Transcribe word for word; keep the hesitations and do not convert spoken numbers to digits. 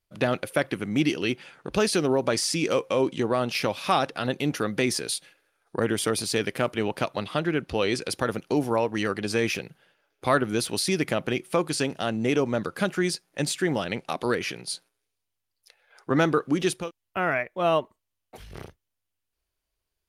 down effective immediately, replaced in the role by C O O Yaron Shohat on an interim basis. Reuters sources say the company will cut one hundred employees as part of an overall reorganization. Part of this will see the company focusing on NATO member countries and streamlining operations. Remember, we just posted... All right, well...